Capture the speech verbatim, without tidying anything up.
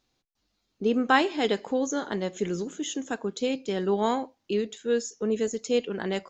Nebenbei hält er Kurse an der Philosophischen Fakultät der Laurent-Eötvös-Universität und an der